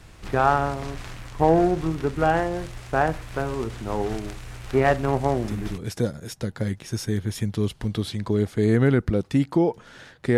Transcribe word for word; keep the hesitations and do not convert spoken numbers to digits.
Child, cold blew the blast, fast fell the snow. He had no home. Esta, esta K X S F ciento dos punto cinco F M, le platico que